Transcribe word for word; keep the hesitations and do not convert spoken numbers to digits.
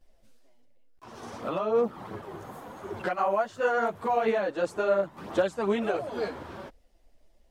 Hello? Can I wash the car here? Just the, just the window?